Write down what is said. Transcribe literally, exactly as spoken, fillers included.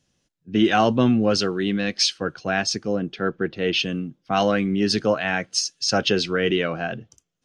The album was a remix for classical interpretation following musical acts such as Radiohead.